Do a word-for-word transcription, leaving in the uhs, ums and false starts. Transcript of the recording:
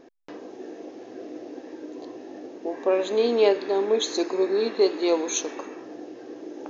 упражнения для мышц груди для девушек